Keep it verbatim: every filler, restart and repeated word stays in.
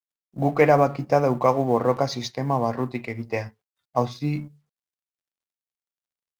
Guk erabakita daukagu borroka sistema barrutik egitea, auzi...